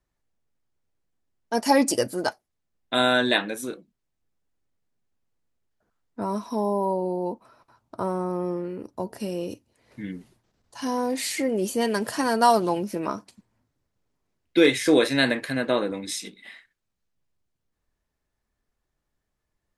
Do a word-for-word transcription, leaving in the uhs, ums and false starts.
啊，它是几个字的？呃，两个字。然后，嗯，OK，嗯，它是你现在能看得到的东西吗？对，是我现在能看得到的东西。